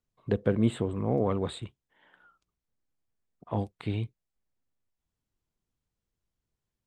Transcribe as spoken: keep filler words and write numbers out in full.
de permisos, ¿no? O algo así. Ok.